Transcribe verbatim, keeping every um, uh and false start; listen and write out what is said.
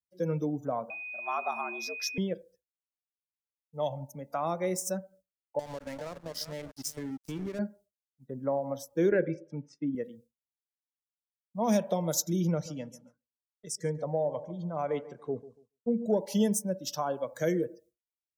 und aufladen. Den Magen habe ich schon gespürt. Nach dem Mittagessen gehen wir dann gerade noch schnell bis vier und dann lassen wir es durch bis zum vier. Nachher tun wir es gleich noch kienznen. Es könnte am Abend gleich noch ein Wetter kommen. Und gut kienznet ist halber gehört.